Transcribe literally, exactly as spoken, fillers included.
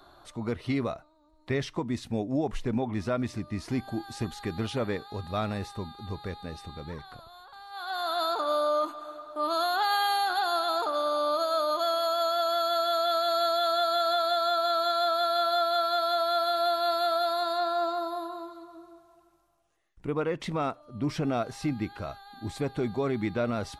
arhiva, teško bismo uopšte mogli zamisliti sliku srpske države od dvanaestog do petnaestog veka. Prema rečima Dušana Sindika, u Svetoj Gori bi danas